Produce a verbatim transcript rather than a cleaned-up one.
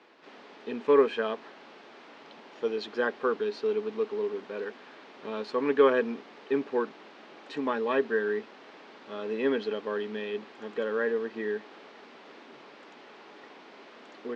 in Photoshop for this exact purpose so that it would look a little bit better. Uh, so I'm going to go ahead and import to my library uh, the image that I've already made. I've got it right over here.